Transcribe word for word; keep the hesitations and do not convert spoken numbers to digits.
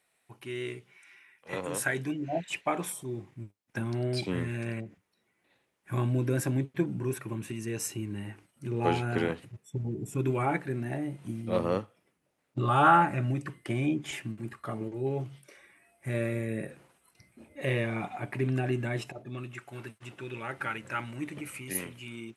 porque é, eu Aham. saí do norte para o sul, então Sim, é, é uma mudança muito brusca, vamos dizer assim, né? pode Lá, crer. eu sou, eu sou do Acre, né? E Aham. lá é muito quente, muito calor, é, a, a criminalidade está tomando de conta de tudo lá, cara, e tá muito difícil Sim.